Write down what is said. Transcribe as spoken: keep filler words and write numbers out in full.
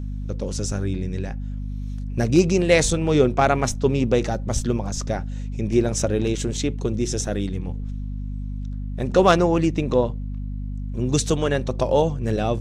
totoo sa sarili nila. Nagiging lesson mo yon para mas tumibay ka at mas lumakas ka. Hindi lang sa relationship, kundi sa sarili mo. And kawan, uulitin ko, kung gusto mo ng totoo na love,